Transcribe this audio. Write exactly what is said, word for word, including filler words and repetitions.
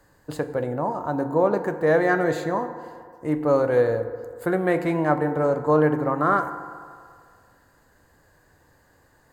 Set பண்ணிக்கணும். அந்த கோலுக்கு தேவையான விஷயம், இப்போ ஒரு ஃபிலிம் மேக்கிங் அப்படின்ற ஒரு கோல் எடுக்கிறோன்னா